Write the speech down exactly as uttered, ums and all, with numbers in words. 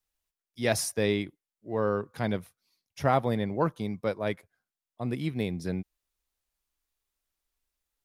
yes, they were kind of traveling and working, but like on the evenings and